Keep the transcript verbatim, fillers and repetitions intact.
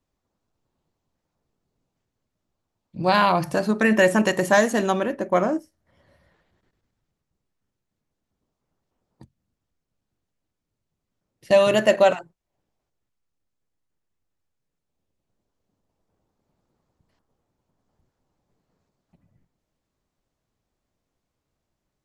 Wow, está súper interesante. ¿Te sabes el nombre? ¿Te acuerdas? Seguro te acuerdas.